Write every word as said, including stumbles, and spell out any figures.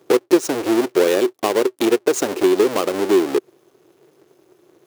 ഒറ്റ സംഖ്യയിൽ പോയാൽ അവർ ഇരട്ട സംഖ്യയിലേ മടങ്ങുകയുള്ളൂ.